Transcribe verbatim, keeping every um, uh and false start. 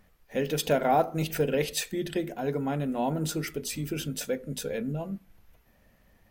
Hält es der Rat nicht für rechtswidrig, allgemeine Normen zu spezifischen Zwecken zu ändern?